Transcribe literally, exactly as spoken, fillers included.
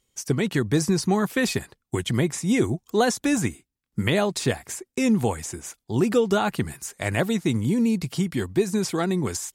to make your business more efficient, which makes you less busy. Mail checks, invoices, legal documents, and everything you need to keep your business running with